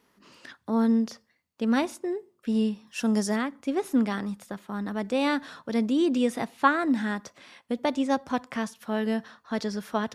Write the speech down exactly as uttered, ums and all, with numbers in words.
Und die meisten, wie schon gesagt, sie wissen gar nichts davon. Aber der oder die, die es erfahren hat, wird bei dieser Podcast-Folge heute sofort